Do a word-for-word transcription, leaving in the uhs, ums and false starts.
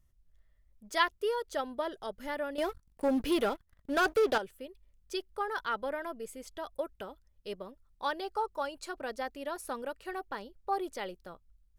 ଜାତୀୟ ଚମ୍ବଲ ଅଭୟାରଣ୍ୟ କୁମ୍ଭୀର, ନଦୀ ଡଲ୍‌ଫିନ୍, ଚିକ୍କଣ ଆବରଣ ବିଶିଷ୍ଟ ଓଟ ଏବଂ ଅନେକ କଇଁଛ ପ୍ରଜାତିର ସଂରକ୍ଷଣ ପାଇଁ ପରିଚାଳିତ ।